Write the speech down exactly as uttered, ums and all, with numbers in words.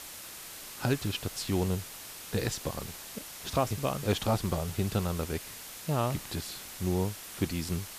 Haltestationen der S-Bahn. Straßenbahn. Äh, Straßenbahn hintereinander weg. Ja. Gibt es nur für diesen